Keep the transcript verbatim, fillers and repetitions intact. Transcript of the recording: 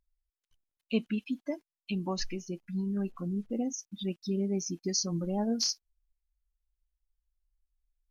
Epífita, en bosques de pino y coníferas, requiere de sitios sombreados.